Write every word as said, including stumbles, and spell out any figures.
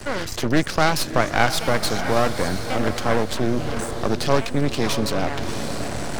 to reclassify aspects of broadband under Title two of the Telecommunications Act